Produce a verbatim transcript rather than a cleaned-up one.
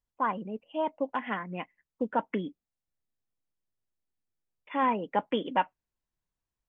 ใส่ในแทบทุกอาหารเนี่ยคือกะปิใช่กะปิแบบ